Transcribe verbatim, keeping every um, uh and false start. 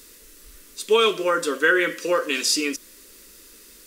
Spoil boards are very important in a C N C.